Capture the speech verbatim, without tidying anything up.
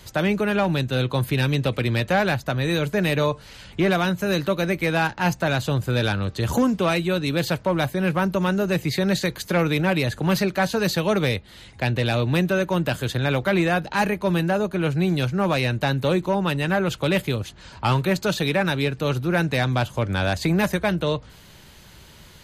También con el aumento del confinamiento perimetral hasta mediados de enero y el avance del toque de queda hasta las once de la noche. Junto a ello, diversas poblaciones van tomando decisiones extraordinarias, como es el caso de Segorbe, que ante el aumento de contagios en la localidad ha recomendado que los niños no vayan tanto hoy como mañana a los colegios, aunque estos seguirán abiertos durante ambas jornadas. Ignacio Cantó.